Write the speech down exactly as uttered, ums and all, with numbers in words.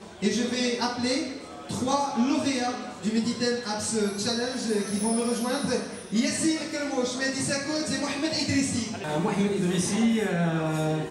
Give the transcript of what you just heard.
Et je vais appeler trois lauréats du Mediten Apps Challenge qui vont me rejoindre. Yassir Kelmouch, Mehdi Sakout et Mohamed Idrissi. Euh, Mohamed Idrissi. Euh...